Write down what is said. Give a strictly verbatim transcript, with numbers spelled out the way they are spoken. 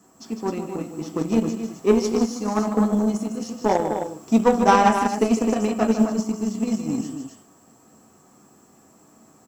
os que forem escolhidos, eles funcionam como municípios polo, que vão dar assistência também para os municípios vizinhos.